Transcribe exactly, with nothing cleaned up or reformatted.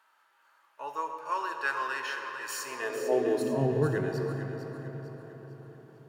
Although polyadenylation is seen in almost all organisms,